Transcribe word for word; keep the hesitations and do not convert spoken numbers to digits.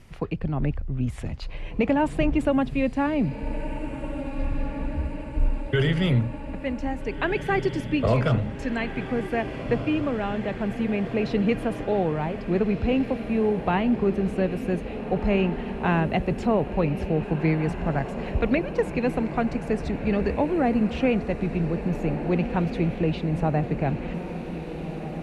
for Economic Research. Nicholas, thank you so much for your time. Good evening. Fantastic. I'm excited to speak Welcome. to you tonight because uh, the theme around uh, consumer inflation hits us all, right? Whether we're paying for fuel, buying goods and services, or paying um, at the till points for, for various products. But maybe just give us some context as to, you know, the overriding trend that we've been witnessing when it comes to inflation in South Africa.